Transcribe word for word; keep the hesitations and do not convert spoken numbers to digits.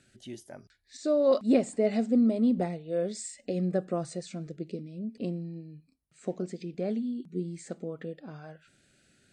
use them? So yes, there have been many barriers in the process from the beginning. In Focal City Delhi, we supported our